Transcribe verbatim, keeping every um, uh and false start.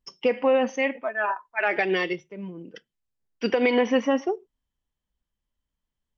¿Qué puedo hacer para, para ganar este mundo? ¿Tú también haces eso?